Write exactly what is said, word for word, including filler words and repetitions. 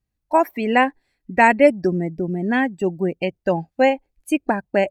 Kɔfi la da ɖe domedome na dzogoe etɔ̃ ƒe tikpakpe.